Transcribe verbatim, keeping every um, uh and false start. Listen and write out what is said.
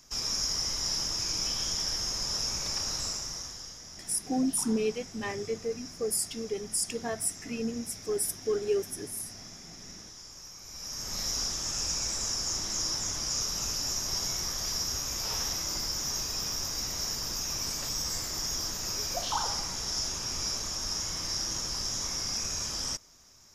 Schools made it mandatory for students to have screenings for scoliosis.